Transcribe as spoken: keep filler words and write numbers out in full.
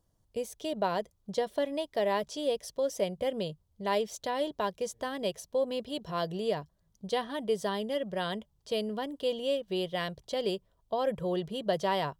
इसके बाद जफ़र ने कराची एक्सपो सेंटर में लाइफ़स्टाइल पाकिस्तान एक्सपो में भी भाग लिया, जहाँ डिज़ाइनर ब्रांड चेनवन के लिए वे रैंप चले और ढोल भी बजाया।